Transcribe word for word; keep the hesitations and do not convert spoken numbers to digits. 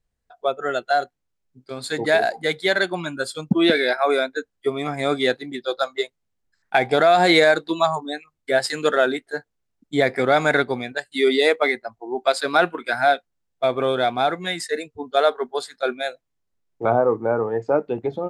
las cuatro de la tarde. Entonces Ok. ya, ya aquí a recomendación tuya, que ajá, obviamente yo me imagino que ya te invitó también. ¿A qué hora vas a llegar tú más o menos, ya siendo realista? ¿Y a qué hora me recomiendas que yo llegue para que tampoco pase mal? Porque, ajá, para programarme y ser impuntual a propósito al menos. Claro, claro, exacto. Es que son